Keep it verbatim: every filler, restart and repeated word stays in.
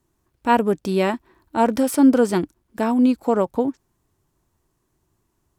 पार्वतीया अर्धचन्द्रजों गावनि खर'खौ